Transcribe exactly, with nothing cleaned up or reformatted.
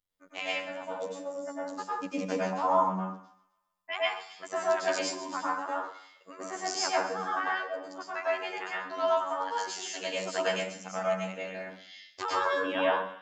Dediğim gibi tamam. Ve mesela çocuk mutfakta mesela şey yaptım. Ben mutfakta gelirken dolabı falan şunu getir, soda getir. Örnek veriyorum. Tamam diyor.